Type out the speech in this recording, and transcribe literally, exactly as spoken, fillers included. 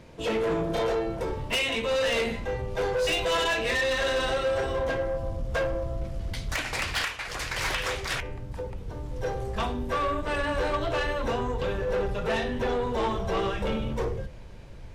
Anybody sing like you? Come from Alabama with a banjo on my knee.